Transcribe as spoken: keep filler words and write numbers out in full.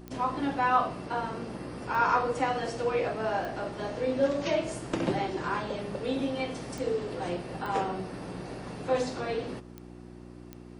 Talking about, um, I, I will tell the story of a of the Three Little Pigs, and I am reading it to like um, first grade